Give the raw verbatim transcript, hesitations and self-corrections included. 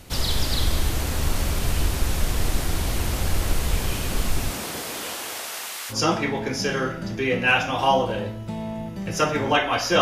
Some people consider to be a national holiday, and some people like myself